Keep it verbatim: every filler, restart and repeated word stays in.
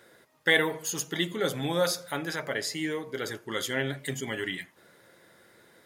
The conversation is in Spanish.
Pero sus películas mudas han desaparecido de la circulación en su mayoría.